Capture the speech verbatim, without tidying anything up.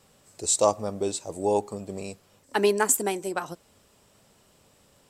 The staff members have welcomed me. I mean, that's the main thing about